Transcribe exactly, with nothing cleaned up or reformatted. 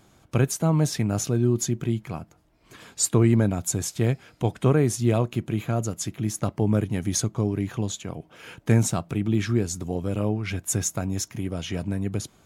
Predstavme si nasledujúci príklad. Stojíme na ceste, po ktorej z diaľky prichádza cyklista pomerne vysokou rýchlosťou. Ten sa približuje s dôverou, že cesta neskrýva žiadne nebezpečenstvo.